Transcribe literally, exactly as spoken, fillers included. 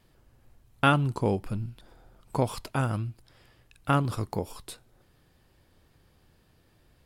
Aankopen, kocht aan, aangekocht.